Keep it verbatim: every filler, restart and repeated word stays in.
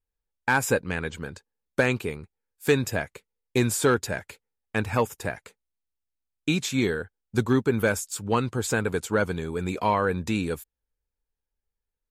asset management, banking, fintech, insurtech, and health tech. Each year, the group invests one percent of its revenue in the R and D of